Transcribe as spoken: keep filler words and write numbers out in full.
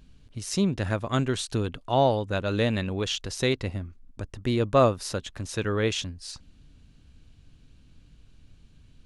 He seemed to have understood all that Olenin wished to say to him, but to be above such considerations.